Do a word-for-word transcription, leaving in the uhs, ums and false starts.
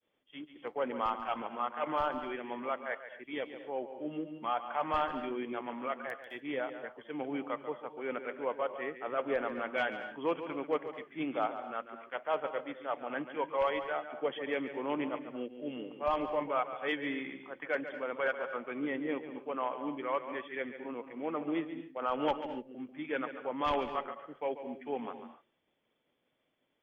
itakuwa ni mahakama. Mahakama ndio ina mamlaka ya kisheria kutoa hukumu. Mahakama ndio ina mamlaka ya kisheria ya kusema huyu kakosa, kwa hiyo anatakiwa apate adhabu ya namna gani. Siku zote tumekuwa tukipinga na tukikataza kabisa mwananchi wa kawaida kuchukua sheria mikononi na kumhukumu. Fahamu kwamba sasa hivi katika nchi mbalimbali ya Tanzania yenyewe kumekuwa na wimbi la watu wenye sheria mikononi, wakimwona mwizi wanaamua kumpiga na kwa mawe mpaka kufa au kumchoma.